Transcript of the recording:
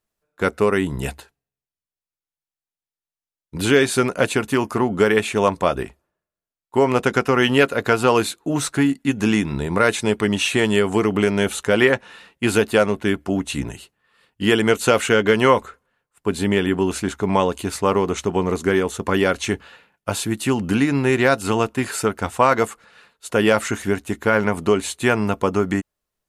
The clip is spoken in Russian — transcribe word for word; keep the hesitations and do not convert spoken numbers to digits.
которой нет. Джейсон очертил круг горящей лампадой. Комната, которой нет, оказалась узкой и длинной, мрачное помещение, вырубленное в скале и затянутое паутиной. Еле мерцавший огонек, в подземелье было слишком мало кислорода, чтобы он разгорелся поярче, осветил длинный ряд золотых саркофагов, стоявших вертикально вдоль стен наподобие